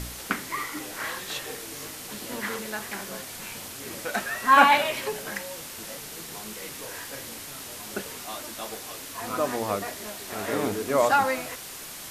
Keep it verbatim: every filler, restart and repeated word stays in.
Siya nila sago. Hi! Double hug. Double hug. You're awesome. Sorry.